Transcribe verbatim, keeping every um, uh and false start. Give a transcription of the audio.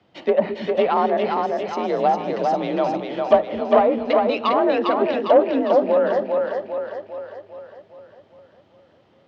The, the, the honor, the honor, see, see, you're laughing because some of you know me, but, right, the, the honor that we can open this word.